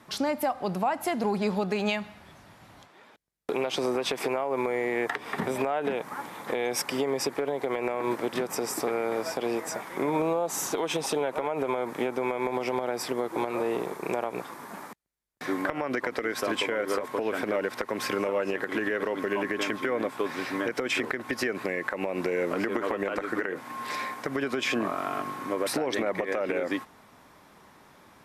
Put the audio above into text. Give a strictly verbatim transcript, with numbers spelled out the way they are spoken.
Почнеться о двадцять другій годині. Наша задача финала, мы знали, с какими соперниками нам придется сразиться. У нас очень сильная команда, мы, я думаю, мы можем играть с любой командой на равных. Команды, которые встречаются в полуфинале в таком соревновании, как Лига Европы или Лига Чемпионов, это очень компетентные команды в любых моментах игры. Это будет очень сложная баталия.